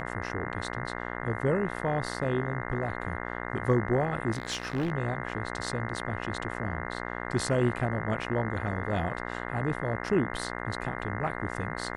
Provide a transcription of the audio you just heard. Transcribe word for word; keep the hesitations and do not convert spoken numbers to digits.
for a short distance, a very fast-sailing polacca, that Vaubois is extremely anxious to send dispatches to France, to say he cannot much longer hold out, and if our troops, as Captain Blackwood thinks,